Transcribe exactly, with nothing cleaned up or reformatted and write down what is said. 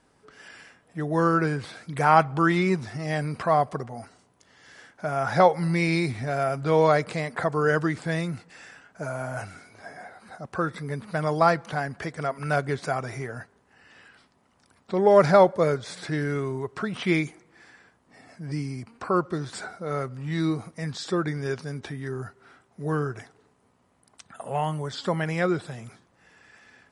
Your word is God-breathed and profitable. Uh, help me, uh, though I can't cover everything. Uh, a person can spend a lifetime picking up nuggets out of here. So Lord, help us to appreciate the purpose of you inserting this into your word, along with so many other things.